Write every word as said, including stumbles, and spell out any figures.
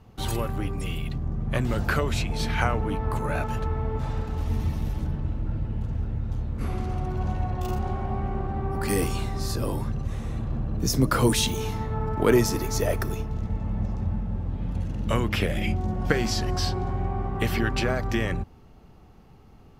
is what we need, and Mikoshi's how we grab it. Okay, so this Mikoshi, what is it exactly? Okay, basics. If you're jacked in,